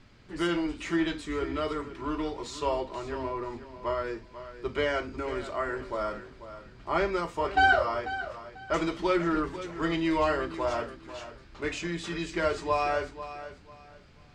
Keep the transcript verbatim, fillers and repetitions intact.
been treated to another brutal assault on your modem by the band known as Ironclad. I am that fucking guy, having the pleasure of bringing you Ironclad. Make sure you see these guys live.